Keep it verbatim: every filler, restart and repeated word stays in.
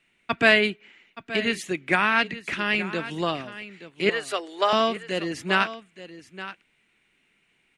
Agape, it is the God kind of love. It is a love that is not